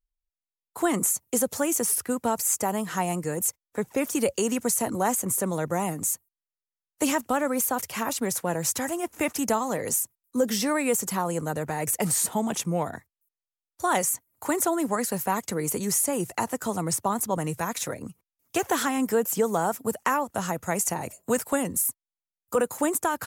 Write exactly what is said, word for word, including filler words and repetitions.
Quince is a place to scoop up stunning high-end goods for fifty to eighty percent less than similar brands. They have buttery soft cashmere sweaters starting at fifty dollars, luxurious Italian leather bags, and so much more. Plus, Quince only works with factories that use safe, ethical, and responsible manufacturing. Get the high-end goods you'll love without the high price tag with Quince. Go to quince dot